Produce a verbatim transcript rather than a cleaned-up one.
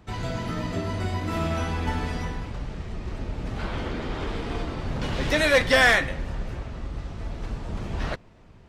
I did it again!